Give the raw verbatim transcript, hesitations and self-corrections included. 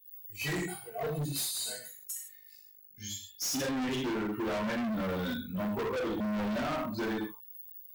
J'ai appelé des cinq. Si la mairie de Plouermel n'emploie pas les bons moyens, vous avez